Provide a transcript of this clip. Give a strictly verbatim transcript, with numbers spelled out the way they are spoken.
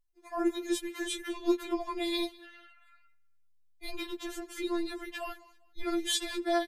Part of it is because you don't look at all me and get a different feeling every time. You know, you stand back